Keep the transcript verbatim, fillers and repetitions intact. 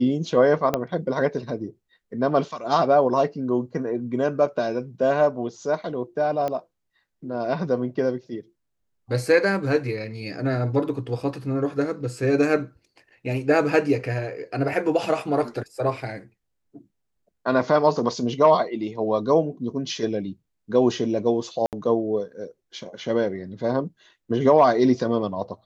شويه، فانا بحب الحاجات الهاديه. انما الفرقعه بقى والهايكنج والجنان بقى بتاع الدهب والساحل وبتاع، لا لا، انا اهدى من كده بكتير. بس هي دهب هاديه يعني، انا برضو كنت بخطط ان انا اروح دهب، بس هي دهب يعني دهب هاديه ك... انا بحب بحر احمر اكتر الصراحه يعني. انا فاهم قصدك، بس مش جو عائلي، هو جو ممكن يكون شله ليه، جو شله، جو صحاب، جو آه، ش- شباب يعني، فاهم؟ مش جو عائلي تماما اعتقد.